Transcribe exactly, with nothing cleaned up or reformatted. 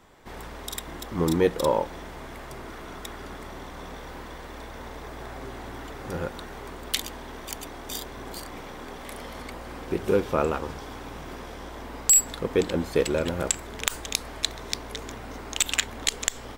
หมุนเม็ดออกนะฮะปิดด้วยฝาหลังก็เป็นอันเสร็จแล้วนะครับ